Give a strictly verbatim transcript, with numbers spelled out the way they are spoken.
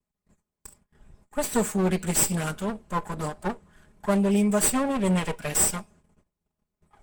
Questo fu ripristinato poco dopo, quando l'invasione venne repressa.